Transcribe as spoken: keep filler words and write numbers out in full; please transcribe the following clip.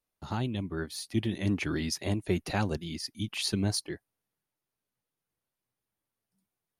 a high number of student injuries and fatalities each semester.